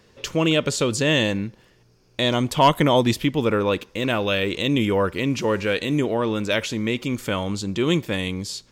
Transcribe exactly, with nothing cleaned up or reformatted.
twenty episodes in, and I'm talking to all these people that are like in L A, in New York, in Georgia, in New Orleans, actually making films and doing things.